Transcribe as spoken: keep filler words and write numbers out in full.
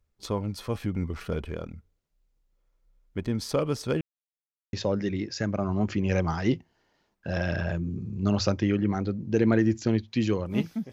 zur Verfügung gestellt werden. Mit dem Service Value i soldi lì sembrano non finire mai, eh, nonostante io gli mando delle maledizioni tutti i giorni.